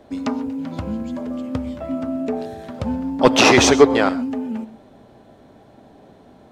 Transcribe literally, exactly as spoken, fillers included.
Od dzisiejszego dnia